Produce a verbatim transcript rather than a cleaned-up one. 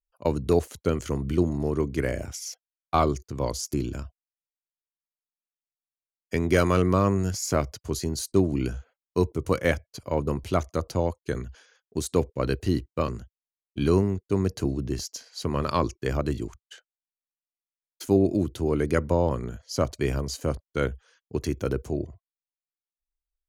av doften från blommor och gräs. Allt var stilla. En gammal man satt på sin stol uppe på ett av de platta taken och stoppade pipan, lugnt och metodiskt som han alltid hade gjort. Två otåliga barn satt vid hans fötter och tittade på.